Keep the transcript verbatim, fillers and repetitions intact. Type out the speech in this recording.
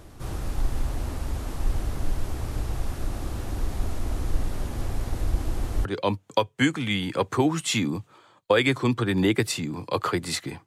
Det opbyggelige og positive, og ikke kun på det negative og kritiske.